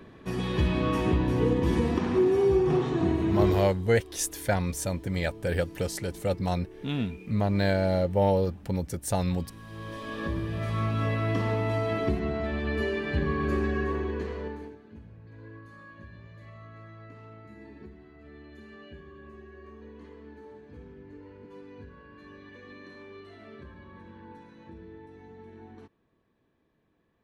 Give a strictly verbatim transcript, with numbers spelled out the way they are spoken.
Man har växt fem centimeter helt plötsligt för att man, mm. man eh, var på något sätt sann mot.